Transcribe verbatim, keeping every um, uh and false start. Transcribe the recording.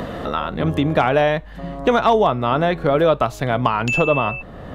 蘭。咁點解咧？因為歐雲蘭咧佢有呢個特性係慢出啊嘛。